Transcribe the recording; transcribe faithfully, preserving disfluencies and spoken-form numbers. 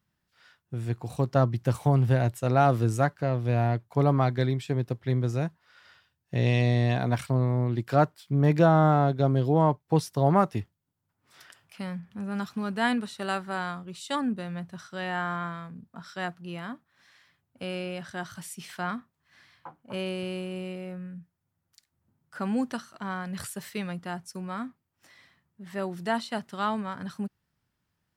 וכוחות הביטחון וההצלה וזקה וכל המעגלים שמטפלים בזה. אנחנו לקראת מגה גם אירוע פוסט-טראומטי. כן, אז אנחנו עדיין בשלב הראשון באמת אחרי, ה... אחרי הפגיעה, אחרי החשיפה. כמות הנחשפים הייתה עצומה, והעובדה שהטראומה, אנחנו